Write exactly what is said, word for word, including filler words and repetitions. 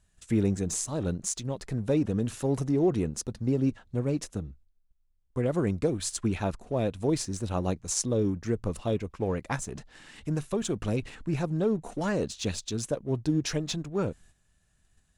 Feelings in silence do not convey them in full to the audience, but merely narrate them. Wherever in ghosts we have quiet voices that are like the slow drip of hydrochloric acid, in the photoplay we have no quiet gestures that will do trenchant work.